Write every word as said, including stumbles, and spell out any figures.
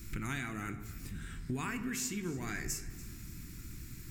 keep an eye out on. Wide receiver-wise,